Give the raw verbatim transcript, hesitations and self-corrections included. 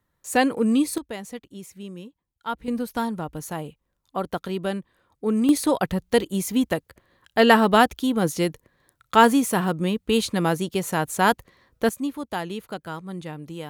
سنہ انیس سو پینسٹھ عیسوی میں آپ ہندوستان واپس آئے اور تقریباً انیس سو اٹھتر عیسوی تک الہ آباد کی مسجد قاضی صٰحب میں پیش نمازی کے ساتھ ساتھ تصنیف و تالیف کا کام انجام دیا ۔